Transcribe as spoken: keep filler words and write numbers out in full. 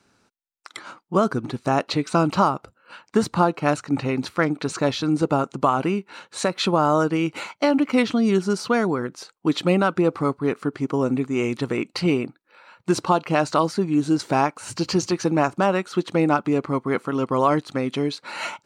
Welcome to Fat Chicks on Top. This podcast contains frank discussions about the body, sexuality, and occasionally uses swear words, which may not be appropriate for people under the age of eighteen. This podcast also uses facts, statistics, and mathematics, which may not be appropriate for liberal arts majors,